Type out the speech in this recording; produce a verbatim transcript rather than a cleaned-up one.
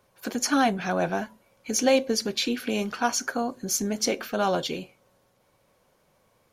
For the time, however, his labours were chiefly in classical and Semitic philology.